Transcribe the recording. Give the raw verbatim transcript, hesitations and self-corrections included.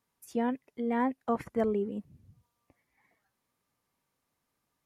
Land of the Living.